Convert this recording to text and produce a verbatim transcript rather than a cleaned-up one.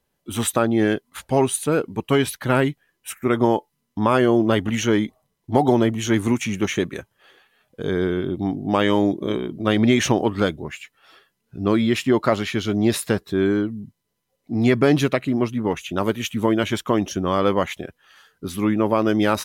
zostanie w Polsce, bo to jest kraj, z którego mają najbliżej, mogą najbliżej wrócić do siebie. Mają najmniejszą odległość. No i jeśli okaże się, że niestety nie będzie takiej możliwości, nawet jeśli wojna się skończy, no ale właśnie zrujnowane miasta,